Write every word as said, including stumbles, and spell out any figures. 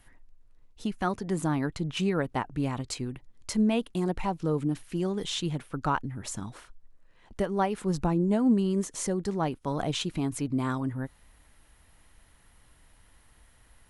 He felt a desire to jeer at that beatitude, to make Anna Pavlovna feel that she had forgotten herself, that life was by no means so delightful as she fancied now in her.